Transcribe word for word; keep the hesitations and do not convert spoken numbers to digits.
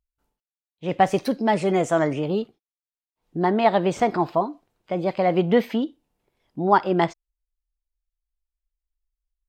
J'ai passé toute ma jeunesse en Algérie. Ma mère avait cinq enfants, c'est-à-dire qu'elle avait deux filles, moi et ma